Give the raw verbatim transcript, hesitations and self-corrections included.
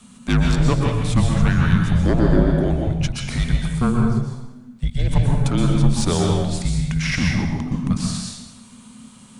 There is nothing so dreary for monologue on which educated prefers. The evildoers themselves seem to shew a purpose.